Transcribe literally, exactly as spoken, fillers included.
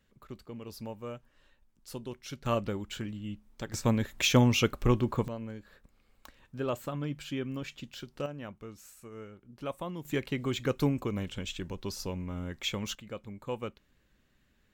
krótką rozmowę co do czytadeł, czyli tak zwanych książek produkowanych dla samej przyjemności czytania, bez, dla fanów jakiegoś gatunku najczęściej, bo to są książki gatunkowe.